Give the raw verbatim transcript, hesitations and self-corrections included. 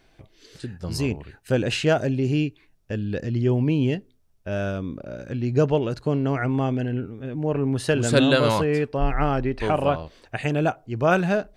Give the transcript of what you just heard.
جدا زين ضروري. فالاشياء اللي هي اليوميه اللي قبل تكون نوعا ما من الامور المسلمه بسيطه عادي يتحرك، الحين لا يبالها